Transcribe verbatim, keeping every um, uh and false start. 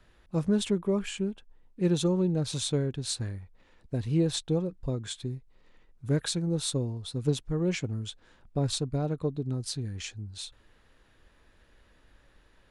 Of Mister Groschut it is only necessary to say that he is still at Pugsty, vexing the souls of his parishioners by sabbatical denunciations.